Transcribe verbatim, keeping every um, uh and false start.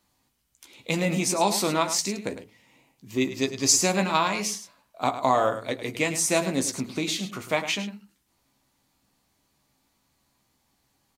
And then he's also not stupid. The, the, the seven eyes are, again, seven is completion, perfection.